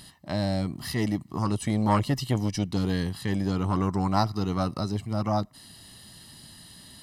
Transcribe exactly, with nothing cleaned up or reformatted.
خیلی حالا توی این مارکتی که وجود داره خیلی داره حالا رونق داره و ازش میتونن راحت